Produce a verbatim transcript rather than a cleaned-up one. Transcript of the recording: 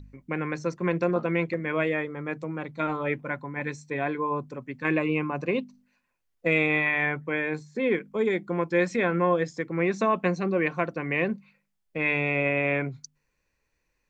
Bueno, me estás comentando también que me vaya y me meto a un mercado ahí para comer este, algo tropical ahí en Madrid. Eh, pues sí, oye, como te decía, no, este, como yo estaba pensando viajar también, eh,